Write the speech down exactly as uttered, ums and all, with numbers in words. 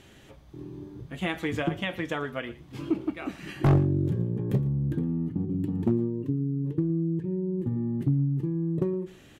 I can't please I can't please everybody. Go.